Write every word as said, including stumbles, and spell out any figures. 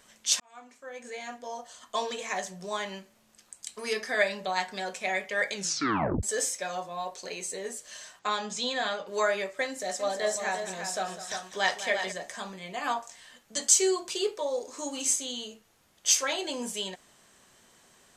Charmed, for example, only has one reoccurring black male character in San Francisco, of all places. Um, Xena, Warrior Princess, while it does have, you know, some, some black characters that come in and out, the two people who we see training Xena